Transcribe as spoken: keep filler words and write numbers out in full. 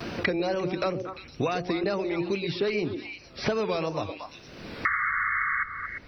مكنا له في الأرض وآتيناه من كل شيء سبب على الله.